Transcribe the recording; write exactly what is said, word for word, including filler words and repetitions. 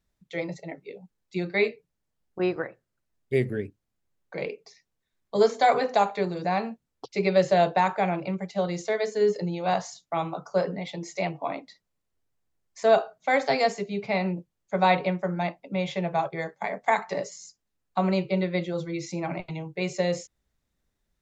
during this interview. Do you agree? We agree. We agree. Great. Well, let's start with Doctor Liu then, to give us a background on infertility services in the U S from a clinician standpoint. So first, I guess if you can provide information about your prior practice. How many individuals were you seeing on an annual basis?